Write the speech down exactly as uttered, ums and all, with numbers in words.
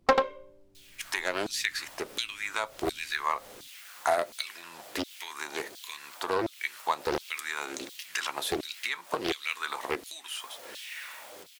de ganancia. Si existe pérdida, puede llevar a algún tipo de descontrol en cuanto a la pérdida de, de la noción del tiempo, ni hablar de los recursos.